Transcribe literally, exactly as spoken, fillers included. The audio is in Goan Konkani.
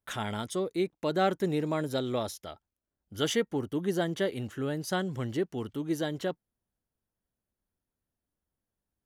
खाणाचो एक पदार्थ निर्माण जाल्लो आसता. जशे पुर्तुगीजांच्या इन्फ्लुएंसान म्हणजे पुर्तुगीजांच्या